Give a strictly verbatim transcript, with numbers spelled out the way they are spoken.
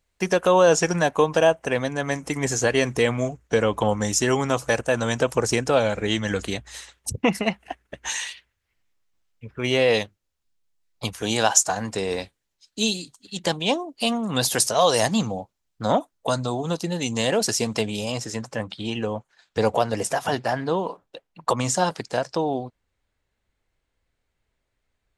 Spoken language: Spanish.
Tito, acabo de hacer una compra tremendamente innecesaria en Temu, pero como me hicieron una oferta de noventa por ciento, agarré y me bloqueé. Influye, influye bastante. Y, y también en nuestro estado de ánimo, ¿no? Cuando uno tiene dinero se siente bien, se siente tranquilo, pero cuando le está faltando, comienza a afectar tu...